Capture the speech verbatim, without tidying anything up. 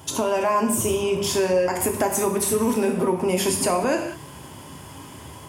tolerancji czy akceptacji wobec różnych grup mniejszościowych.